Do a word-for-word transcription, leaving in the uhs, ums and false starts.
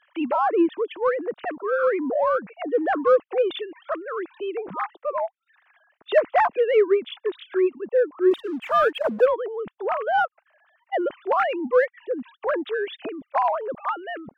The bodies which were in the temporary morgue and a number of patients from the receiving hospital. Just after they reached the street with their gruesome charge, a building was blown up, and the flying bricks and splinters came falling upon them.